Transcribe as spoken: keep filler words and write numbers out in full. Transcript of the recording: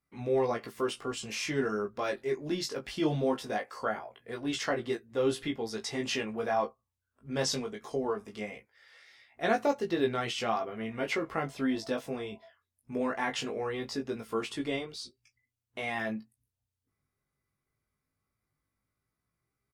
more like a first-person shooter, but at least appeal more to that crowd. At least try to get those people's attention without messing with the core of the game. And I thought they did a nice job. I mean, Metroid Prime three is definitely more action-oriented than the first two games, and